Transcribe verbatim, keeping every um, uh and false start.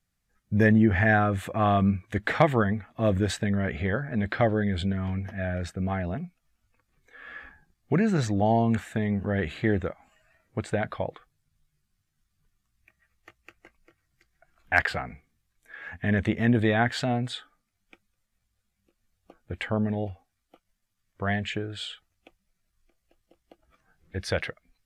Then you have um, the covering of this thing right here, and the covering is known as the myelin. What is this long thing right here, though? What's that called? Axon. And at the end of the axons, the terminal branches, et cetera.